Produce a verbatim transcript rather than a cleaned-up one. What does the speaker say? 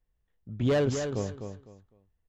Bielsko